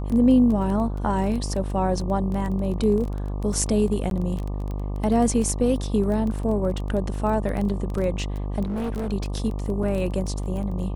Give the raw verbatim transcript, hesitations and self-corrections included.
In the meanwhile, I, so far as one man may do, will stay the enemy." And as he spake, he ran forward toward the farther end of the bridge, and made ready to keep the way against the enemy.